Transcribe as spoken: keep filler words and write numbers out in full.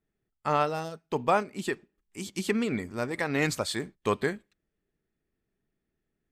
Αλλά το ban είχε, είχε, είχε μείνει. Δηλαδή έκανε ένσταση τότε